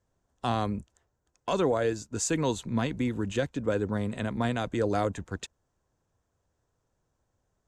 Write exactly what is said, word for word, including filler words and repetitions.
Um, otherwise, the signals might be rejected by the brain and it might not be allowed to participate.